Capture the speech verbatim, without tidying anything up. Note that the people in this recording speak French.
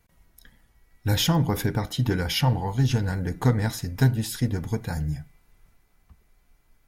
La chambre fait partie de la Chambre régionale de commerce et d'industrie de Bretagne.